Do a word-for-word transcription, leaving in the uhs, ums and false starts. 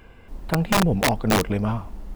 ทั้งที่ผมออกกันหมดเลยมั้ง